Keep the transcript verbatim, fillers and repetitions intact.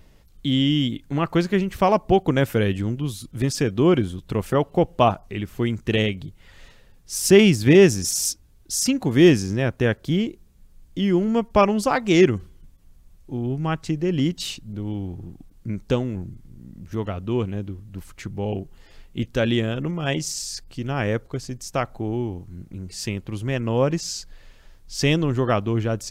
E uma coisa que a gente fala pouco, né, Fred? Um dos vencedores, o troféu Copa, ele foi entregue seis vezes, cinco vezes, né, até aqui, e uma para um zagueiro, o Matej de Ligt, do então jogador, né, do, do futebol italiano, mas que na época se destacou em centros menores, sendo um jogador já de